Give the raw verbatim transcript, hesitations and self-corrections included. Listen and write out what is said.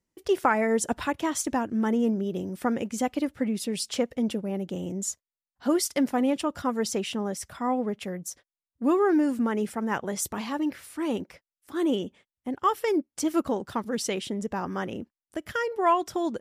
fifty Fires, a podcast about money and meeting from executive producers Chip and Joanna Gaines. Host and financial conversationalist Carl Richards will remove money from that list by having frank, funny, and often difficult conversations about money, the kind we're all told